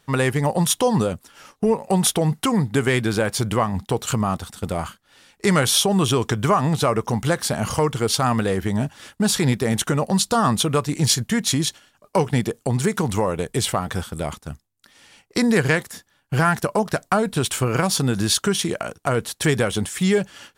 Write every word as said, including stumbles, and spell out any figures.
samenlevingen ontstonden. Hoe ontstond toen de wederzijdse dwang tot gematigd gedrag? Immers, zonder zulke dwang zouden complexe en grotere samenlevingen misschien niet eens kunnen ontstaan, zodat die instituties ook niet ontwikkeld worden, is vaak de gedachte. Indirect raakte ook de uiterst verrassende discussie uit tweeduizend vier